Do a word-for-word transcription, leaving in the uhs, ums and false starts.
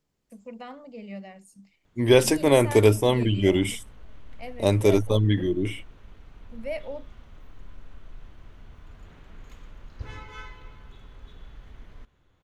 Sıfırdan mı geliyor dersin? Yüz Gerçekten yirmi santim enteresan bir geliyor. görüş. Evet ve o Enteresan bir görüş. ve o